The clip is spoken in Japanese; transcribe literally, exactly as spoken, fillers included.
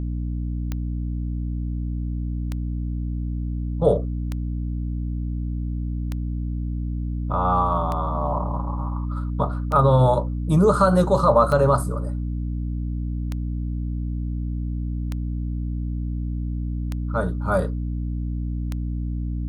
ほう。あー。ま、あの、犬派、猫派分かれますよね。はい、はい。